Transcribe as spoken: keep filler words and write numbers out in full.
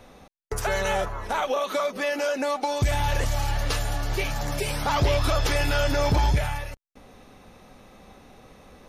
I woke up in a new Bugatti. I woke up in a new Bugatti.